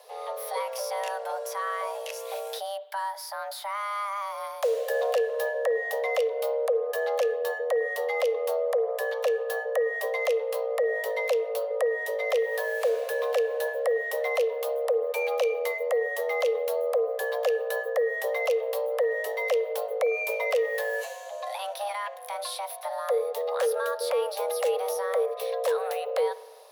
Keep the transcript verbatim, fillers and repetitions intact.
Flexible ties keep us on track. Link it up, then shift the line. One small change, it's redesign. Don't rebuild.